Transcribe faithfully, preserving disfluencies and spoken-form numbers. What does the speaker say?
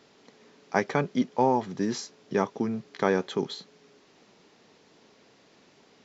I can't eat all of this Ya Kun Kaya Toast